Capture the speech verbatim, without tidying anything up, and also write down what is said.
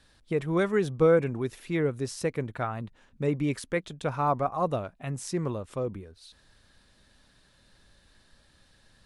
Yet whoever is burdened with fear of this second kind may be expected to harbor other and similar phobias.